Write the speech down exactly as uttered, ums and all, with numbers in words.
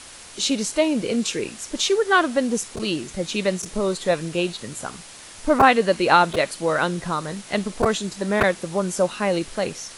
She disdained intrigues, but she would not have been displeased had she been supposed to have engaged in some, provided that the objects were uncommon, and proportioned to the merits of one so highly placed.